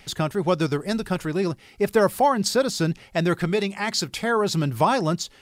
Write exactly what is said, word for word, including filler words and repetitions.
this country, whether they're in the country legally, if they're a foreign citizen and they're committing acts of terrorism and violence,